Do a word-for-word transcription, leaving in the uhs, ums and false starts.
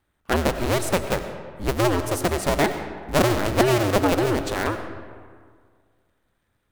அந்த gear cycle இவ்வளோ ஆக்சசரிஸோட வெறும் ஐயாயிரம் ரூபாய் தான் வச்சா.